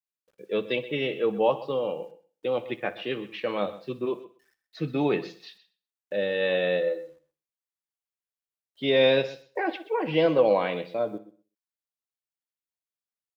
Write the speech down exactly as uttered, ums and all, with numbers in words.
eu tenho que, eu boto, tem um aplicativo que chama To-Do, Todoist, é, que é, é tipo uma agenda online, sabe?